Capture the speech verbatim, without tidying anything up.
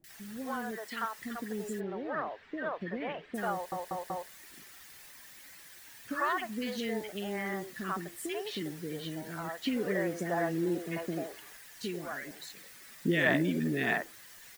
one of the top companies in the world still today. So, product vision and compensation vision are two areas that are unique, I think, to our industry. Yeah, and even that